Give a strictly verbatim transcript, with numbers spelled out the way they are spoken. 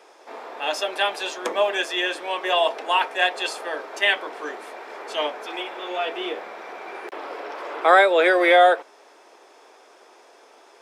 Uh, sometimes as remote as he is, we want to be able to lock that just for tamper-proof. So it's a neat little idea. All right, well here we are.